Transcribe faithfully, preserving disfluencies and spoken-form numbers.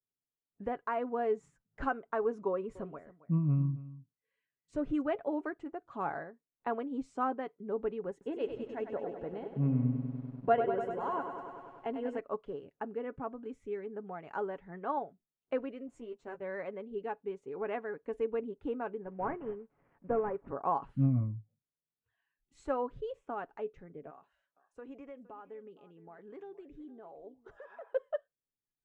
that I was come I was going somewhere. Mm-hmm. So he went over to the car, and when he saw that nobody was in it, he tried to open it, mm-hmm. but it was locked. And he was like, okay, I'm gonna probably see her in the morning. I'll let her know. And we didn't see each other, and then he got busy or whatever, because when he came out in the morning, the lights were off. Mm-hmm. So he thought I turned it off. So he didn't bother me anymore. Little did he know